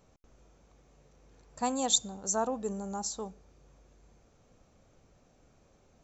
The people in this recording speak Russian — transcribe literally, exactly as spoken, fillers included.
конечно зарубин на носу